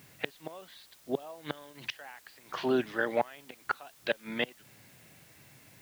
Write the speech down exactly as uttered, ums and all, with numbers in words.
His most well-known tracks include "Rewind" and "Cut the Mid".